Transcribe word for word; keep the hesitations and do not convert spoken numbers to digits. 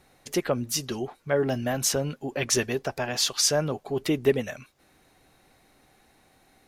Des comme Dido, Marilyn Manson ou Xzibit apparaissent sur scène aux côtés d'Eminem.